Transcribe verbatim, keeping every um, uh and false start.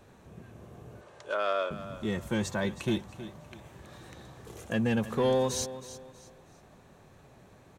Uh, yeah, first aid kit. And then, of course,